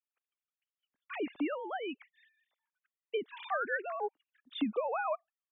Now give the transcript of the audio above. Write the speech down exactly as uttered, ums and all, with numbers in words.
I feel like it's harder, though, to go out